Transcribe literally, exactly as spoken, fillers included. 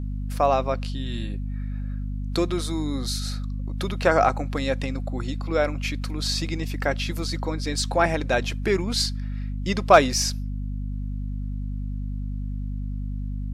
falava que todos os tudo que a, a companhia tem no currículo eram títulos significativos e condizentes com a realidade de Perus e do país.